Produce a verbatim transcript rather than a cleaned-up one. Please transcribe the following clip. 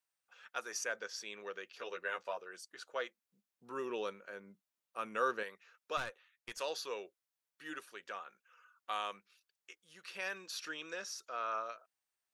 as I said, the scene where they kill their grandfather is, is quite brutal and, and unnerving, but it's also beautifully done. Um, you can stream this uh,